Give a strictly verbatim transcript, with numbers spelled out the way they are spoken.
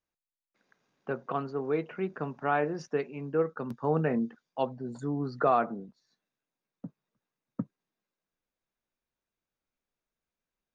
The conservatory comprises the indoor component of the zoo's gardens.